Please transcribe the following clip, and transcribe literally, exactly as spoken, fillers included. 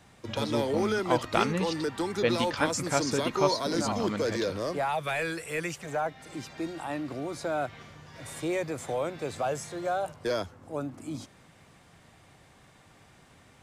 Untersuchung. Auch dann nicht, wenn die Krankenkasse die Kosten übernommen hätte. Ne? Ja, weil, ehrlich gesagt, ich bin ein großer Pferdefreund, das weißt du ja. Ja. Und ich